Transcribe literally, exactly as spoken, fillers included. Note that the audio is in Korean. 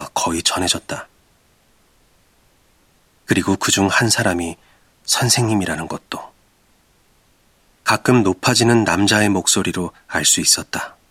거의 전해졌다. 그리고 그중 한 사람이 선생님이라는 것도 가끔 높아지는 남자의 목소리로 알 수 있었다.